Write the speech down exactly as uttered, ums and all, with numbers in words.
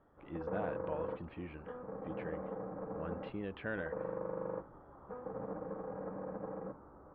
is that Ball of Confusion featuring one Tina Turner.